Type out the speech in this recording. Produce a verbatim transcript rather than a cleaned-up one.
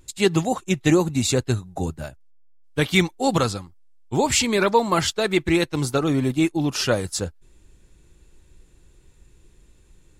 два целых три десятых года. Таким образом, в общемировом масштабе при этом здоровье людей улучшается.